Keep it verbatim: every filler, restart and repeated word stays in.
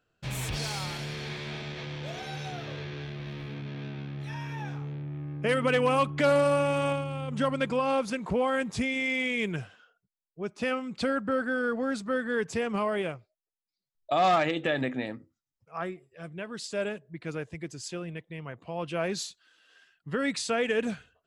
Hey, everybody, welcome. Dropping the gloves in quarantine with Tim Turdberger. Wurzburger. Tim, how are you? Oh, I hate that nickname. I have never said it because I think it's a silly nickname. I apologize. Very excited